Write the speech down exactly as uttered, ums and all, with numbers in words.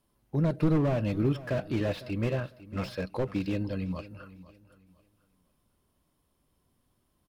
Una turba negruzca y lastimera nos cercó pidiendo limosna.